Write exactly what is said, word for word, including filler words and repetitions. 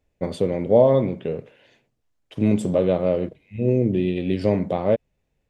un seul endroit. Donc, euh, tout le monde se bagarrait avec tout le monde, les, les jambes pareil.